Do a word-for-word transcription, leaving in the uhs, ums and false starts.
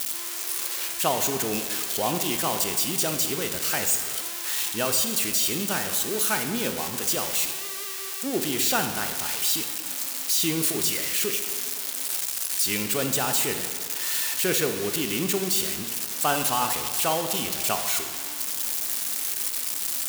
诏书中，皇帝告诫即将即位的太子，要吸取秦代胡亥灭亡的教训，务必善待百姓，兴复减税。经专家确认，这是武帝临终前颁发给昭帝的诏书。